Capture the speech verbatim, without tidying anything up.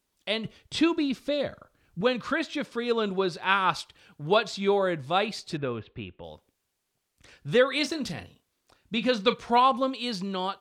And to be fair, when Chrystia Freeland was asked, what's your advice to those people? There isn't any, because the problem is not